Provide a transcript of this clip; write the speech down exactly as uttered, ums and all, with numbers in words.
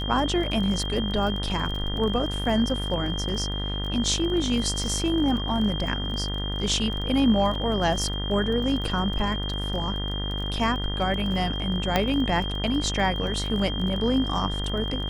Roger and his good dog Cap were both friends of Florence's, and she was used to seeing them on the downs, the sheep in a more or less orderly, compact flock, Cap guarding them and driving back any stragglers who went nibbling off toward the